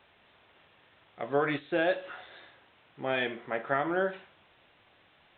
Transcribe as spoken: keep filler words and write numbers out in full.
I've already set my micrometer